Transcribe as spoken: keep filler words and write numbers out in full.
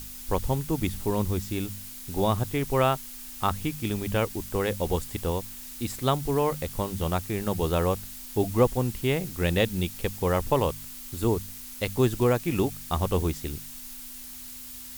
প্ৰথমটো বিস্ফোৰণ হৈছিল গুৱাহাটীৰ পৰা আশী কিলোমিটাৰ উত্তৰে অৱস্থিত ইছলামপুৰৰ এখন জনাকীৰ্ণ বজাৰত উগ্ৰপন্থীয়ে গ্ৰেনেড নিক্ষেপ কৰাৰ ফলত, য'ত একৈশ গৰাকী লোক আহত হৈছিল।